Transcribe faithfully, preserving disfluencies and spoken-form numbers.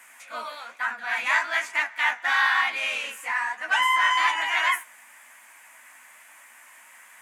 Там два яблочка катались, а другой сахар раз.